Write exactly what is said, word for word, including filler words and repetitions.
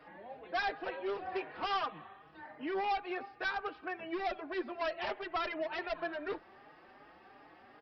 That's what you've become. You are the establishment, and you are the reason why everybody will end up in a new